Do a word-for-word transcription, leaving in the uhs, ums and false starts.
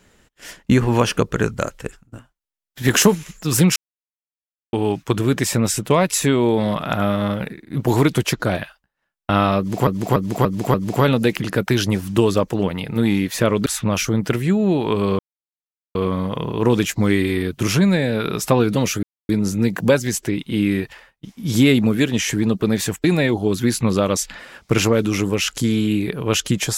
його важко передати. Якщо з іншого подивитися на ситуацію і поговорити, то чекає. Буквально, буквально, буквально, буквально, буквально декілька тижнів до Заполонії. Ну і вся родина в нашого інтерв'ю, родич моєї дружини, стало відомо, що він зник безвісти, і є ймовірність, що він опинився в плені. Його, звісно, зараз переживає дуже важкі, важкі часи.